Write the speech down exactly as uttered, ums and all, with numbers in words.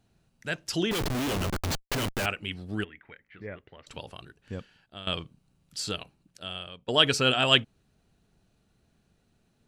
that Toledo Toledo number jumped out at me really quick, just yep. the plus twelve hundred. Yep. Uh, so, uh, but like I said, I like